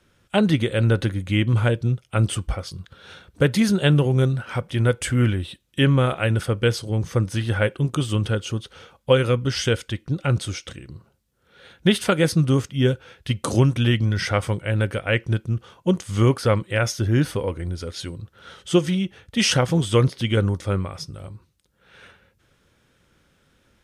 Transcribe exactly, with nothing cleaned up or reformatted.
an die geänderte Gegebenheiten anzupassen. Bei diesen Änderungen habt ihr natürlich immer eine Verbesserung von Sicherheit und Gesundheitsschutz eurer Beschäftigten anzustreben. Nicht vergessen dürft ihr die grundlegende Schaffung einer geeigneten und wirksamen Erste-Hilfe-Organisation sowie die Schaffung sonstiger Notfallmaßnahmen.